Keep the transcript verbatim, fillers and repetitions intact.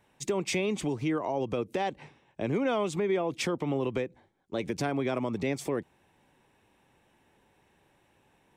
don't change, we'll hear all about that. And who knows, maybe I'll chirp him a little bit, like the time we got him on the dance floor.